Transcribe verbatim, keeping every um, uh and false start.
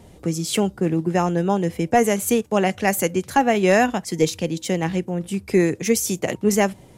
Position que le gouvernement ne fait pas assez pour la classe des travailleurs. Sudej Kalichon a répondu que, je cite, « Nous avons